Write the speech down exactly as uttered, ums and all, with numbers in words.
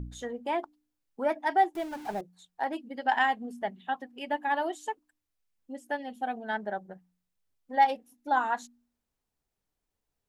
الشركات، ويا اتقبلت يا ما اتقبلتش، اديك بتبقى قاعد مستني حاطط ايدك على وشك مستني الفرج من عند ربنا. لا تطلع عشرة